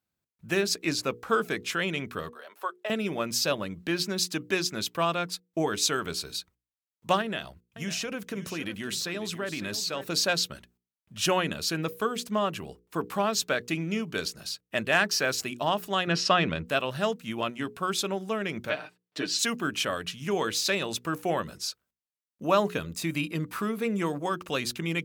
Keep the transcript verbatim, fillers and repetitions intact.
This is the perfect training program for anyone selling business-to-business products or services. By now, you should have completed your sales readiness self-assessment. Join us in the first module for prospecting new business and access the offline assignment that'll help you on your personal learning path to supercharge your sales performance. Welcome to the Improving Your Workplace Communication